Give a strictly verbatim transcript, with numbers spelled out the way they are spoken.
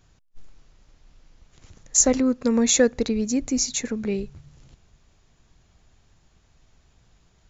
салют на мой счет переведи тысячу рублей